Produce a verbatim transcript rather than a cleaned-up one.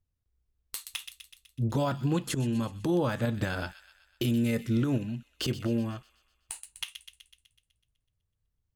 Got mucung mabor adada inget lum ki bunga.